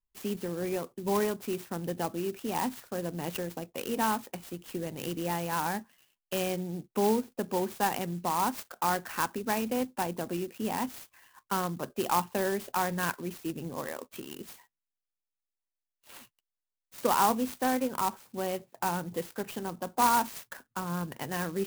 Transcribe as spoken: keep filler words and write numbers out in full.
receive the royal, royalties from the W P S for the measures like the A D O S, S C Q, and A D I R. And both the BOSA and BOSC are copyrighted by W P S, um, but the authors are not receiving royalties. So I'll be starting off with um, description of the BOSC, um, and a re